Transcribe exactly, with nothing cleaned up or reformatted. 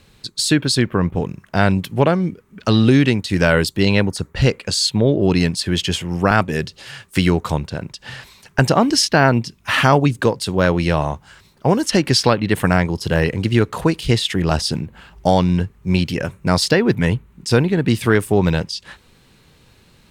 Super, super important. And what I'm alluding to there is being able to pick a small audience who is just rabid for your content. And to understand how we've got to where we are, I want to take a slightly different angle today and give you a quick history lesson on media. Now, stay with me. It's only going to be three or four minutes.